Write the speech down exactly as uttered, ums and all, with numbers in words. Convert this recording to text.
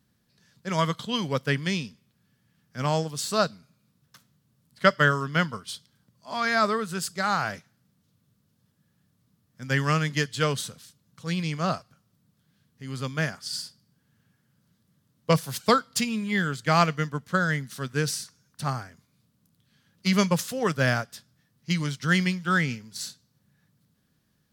They don't have a clue what they mean. And all of a sudden, the cupbearer remembers, oh yeah, there was this guy. And they run and get Joseph, clean him up. He was a mess. But for thirteen years, God had been preparing for this time. Even before that, he was dreaming dreams